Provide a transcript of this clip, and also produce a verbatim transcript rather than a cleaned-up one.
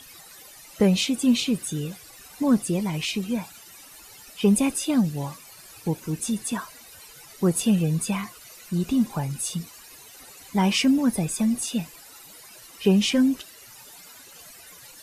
本是尽是劫，末劫来是愿。人家欠我，我不计较，我欠人家一定还清。来世莫再相欠，人生